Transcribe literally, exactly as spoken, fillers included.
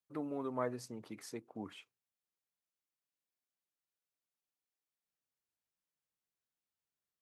do mundo mais assim, o que que você curte?